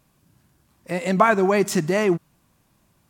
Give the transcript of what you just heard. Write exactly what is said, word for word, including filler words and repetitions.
And by the way, today,